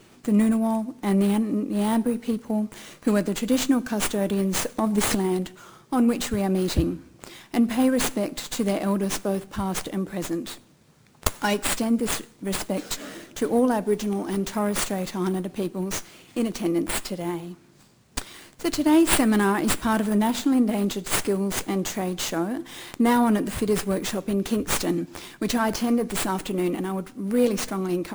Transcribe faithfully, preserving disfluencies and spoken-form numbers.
the Ngunnawal and the Ngambri people, who are the traditional custodians of this land on which we are meeting, and pay respect to their elders both past and present. I extend this respect to all Aboriginal and Torres Strait Islander peoples in attendance today. So today's seminar is part of the National Endangered Skills and Trade Show, now on at the Fitters Workshop in Kingston, which I attended this afternoon, and I would really strongly encourage